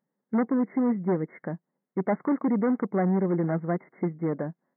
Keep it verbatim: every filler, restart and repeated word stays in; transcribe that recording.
Но получилась девочка, и поскольку ребенка планировали назвать в честь деда,